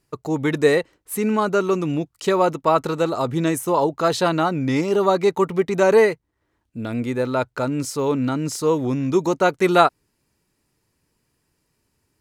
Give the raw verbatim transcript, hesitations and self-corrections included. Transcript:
ಯಾವಾಗ್ಲೂ ಬಿಡ್ದೇ ಸಿನ್ಮಾದಲ್ಲೊಂದ್ ಮುಖ್ಯವಾದ್ ಪಾತ್ರದಲ್ ಅಭಿನಯ್ಸೋ ಅವ್ಕಾಶನ ನೇರವಾಗೇ ಕೊಟ್ಬಿಟಿದಾರೆ! ನಂಗಿದೆಲ್ಲ ಕನ್ಸೋ ನನ್ಸೋ ಒಂದೂ ಗೊತ್ತಾಗ್ತಿಲ್ಲ.